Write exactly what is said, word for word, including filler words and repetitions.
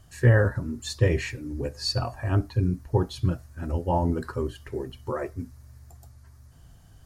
Fareham station with Southampton, Portsmouth and along the coast towards Brighton.